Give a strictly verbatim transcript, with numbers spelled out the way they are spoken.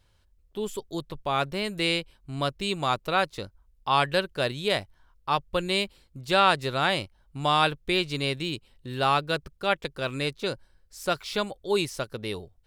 तुस उत्पादें दे मती मात्तरा च ऑर्डर करियै अपने ज्हाज राहें माल भेजने दी लागत घट्ट करने च सक्षम होई सकदे ओ।